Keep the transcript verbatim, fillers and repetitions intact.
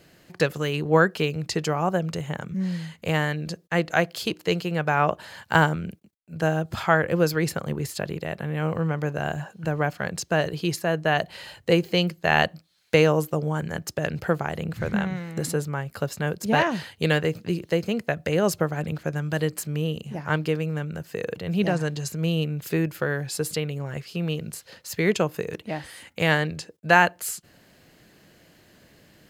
actively working to draw them to him. Mm. And I, I keep thinking about um, the part, it was recently we studied it, and I don't remember the the reference, but he said that they think that Baal's the one that's been providing for them. Mm. This is my Cliff's Notes. Yeah. But, you know, they, they they think that Baal's providing for them, but it's me. Yeah. I'm giving them the food. And he yeah. doesn't just mean food for sustaining life. He means spiritual food. Yes. And that's